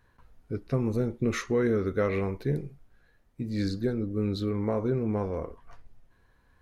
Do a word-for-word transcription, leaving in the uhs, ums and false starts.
D tamdint n Ushuaia deg Arjentin i d-yezgan deg unezgul maḍi n umaḍal.